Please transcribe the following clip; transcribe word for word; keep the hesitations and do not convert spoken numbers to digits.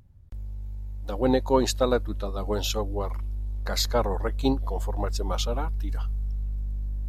Dagoeneko instalatuta dagoen software kaskar horrekin konformatzen bazara, tira.